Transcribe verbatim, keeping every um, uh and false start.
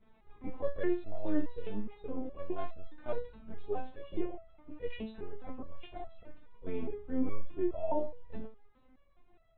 incorporate smaller incisions, so when less is cut, there's less to heal, and patients can recover much faster. We remove the ball in the